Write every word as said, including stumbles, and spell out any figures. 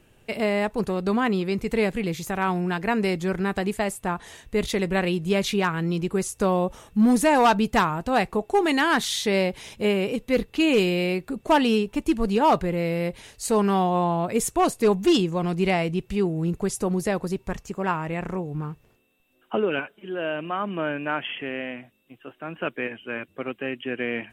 Eh, appunto domani ventitré aprile ci sarà una grande giornata di festa per celebrare i dieci anni di questo museo abitato. Ecco, come nasce eh, e perché, quali, che tipo di opere sono esposte o vivono, direi, di più in questo museo così particolare a Roma? Allora, il M A M nasce in sostanza per proteggere